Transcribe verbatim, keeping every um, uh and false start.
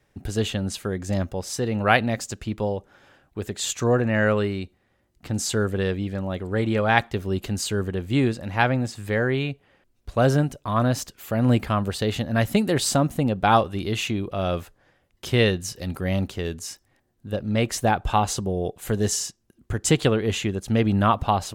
positions, for example, sitting right next to people with extraordinarily conservative, even like radioactively conservative views, and having this very pleasant, honest, friendly conversation. And I think there's something about the issue of kids and grandkids that makes that possible for this particular issue that's maybe not possible